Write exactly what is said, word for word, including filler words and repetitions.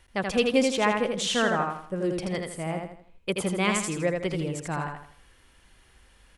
"Now take his jacket and shirt off," the lieutenant said. "It's a nasty rip that he has got."